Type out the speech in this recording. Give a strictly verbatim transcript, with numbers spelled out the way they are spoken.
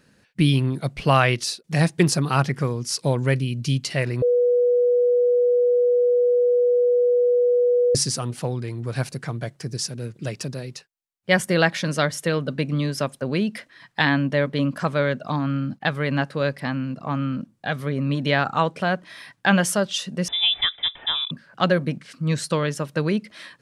being applied. There have been some articles already detailing this is unfolding. We'll have to come back to this at a later date. Yes, the elections are still the big news of the week, and they're being covered on every network and on every media outlet. And as such, this other big news stories of the week.